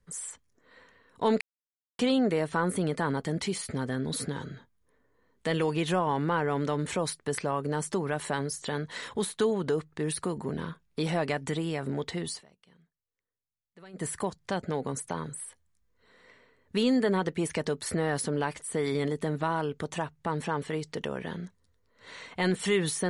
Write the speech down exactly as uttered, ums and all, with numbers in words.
Omkring det fanns inget annat än tystnaden och snön. Den låg i ramar om de frostbeslagna stora fönstren och stod upp ur skuggorna i höga drev mot husväggen. Det var inte skottat någonstans. Vinden hade piskat upp snö som lagt sig i en liten vall på trappan framför ytterdörren. En frusen